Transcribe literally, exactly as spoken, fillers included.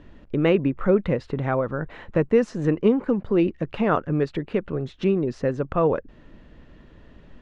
It may be protested, however, that this is an incomplete account of Mister Kipling's genius as a poet.